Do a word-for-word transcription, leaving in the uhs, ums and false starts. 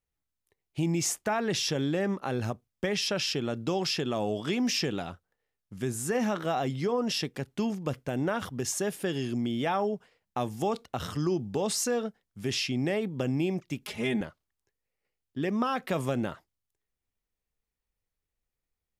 היא ניסתה לשלם על הפשע של הדור של ההורים שלה, וזה הרעיון שכתוב בתנ"ך בספר ירמיהו, אבות אכלו בוסר ושיני בנים תקהנה. למה הכוונה?